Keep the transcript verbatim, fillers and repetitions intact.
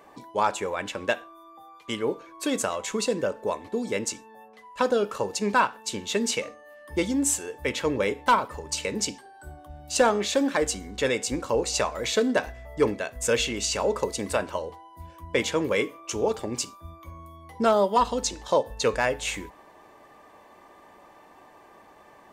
挖掘完成的。比如最早出现的广都盐井，它的口径大，井深浅，也因此被称为大口浅井。像深海井这类井口小而深的，用的则是小口径钻头，被称为卓筒井。那挖好井后就该取